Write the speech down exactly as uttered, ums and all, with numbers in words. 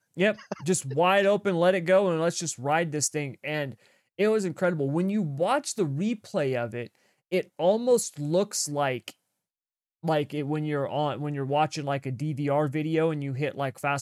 Yep. Just wide open, let it go, and let's just ride this thing. And it was incredible. When you watch the replay of it, it almost looks like like it when you're on when you're watching like a D V R video and you hit like fast